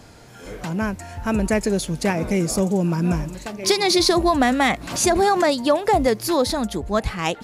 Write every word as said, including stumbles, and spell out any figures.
好，那他们在这个暑假也可以收获满满，真的是收获满满。小朋友们勇敢地坐上主播台，